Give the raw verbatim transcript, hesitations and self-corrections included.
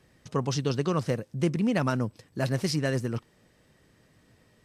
propósitos de conocer de primera mano las necesidades de los